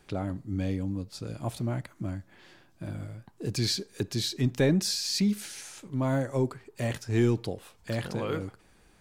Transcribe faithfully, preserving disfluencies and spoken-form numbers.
klaar mee om dat uh, af te maken. Maar uh, het, is, het is intensief, maar ook echt heel tof. Echt heel leuk. leuk.